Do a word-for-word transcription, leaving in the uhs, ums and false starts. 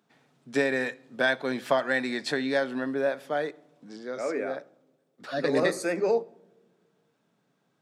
did it back when he fought Randy Couture. You guys remember that fight? Did you guys oh, see yeah. that? Back in the single?